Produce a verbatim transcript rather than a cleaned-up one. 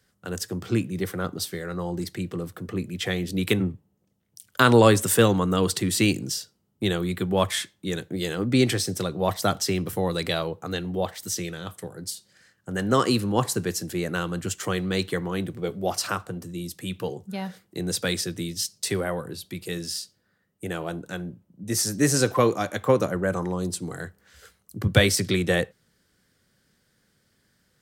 and it's a completely different atmosphere, and all these people have completely changed. And you can analyze the film on those two scenes. You know, you could watch, you know, you know, it'd be interesting to like watch that scene before they go and then watch the scene afterwards, and then not even watch the bits in Vietnam and just try and make your mind up about what's happened to these people yeah. in the space of these two hours. Because, you know, and, and this is, this is a quote, a quote that I read online somewhere, but basically that